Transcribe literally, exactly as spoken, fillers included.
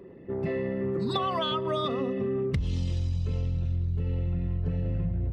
The more I run,